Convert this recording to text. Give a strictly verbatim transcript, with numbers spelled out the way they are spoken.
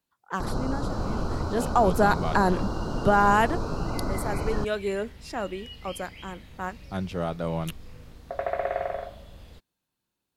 Actually, not Shelby. Just outer and bad. This has been your girl, Shelby, outer and bad. And you're the one.